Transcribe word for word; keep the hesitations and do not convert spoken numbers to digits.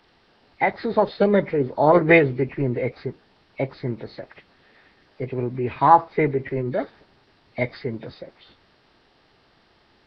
axis of symmetry is always between the x, x-intercept. It will be halfway between the x-intercepts.